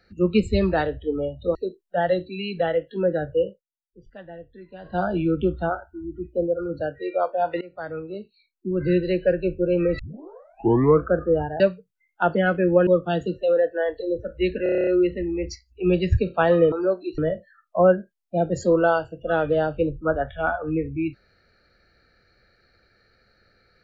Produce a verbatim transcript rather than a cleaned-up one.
जो कि same directory में है। तो डायरेक्टली डायरेक्टरी में जाते हैं। इसका डायरेक्टरी क्या था, यूट्यूब था। तो यूट्यूब के अंदर हम लोग जाते हैं तो आप यहाँ पे देख पा रहे होंगे कि वो धीरे धीरे करके पूरे इमेज लोड करते जा रहा है। जब आप यहाँ पे one four five six seven eight nine ten ये सब देख रहे हो, ये सब इमेज इमेजेस के फाइल नेम हम लोग इसमें, और यहाँ पे सोलह सत्रह आ गया, फिर इसके बाद अठारह उन्नीस बीस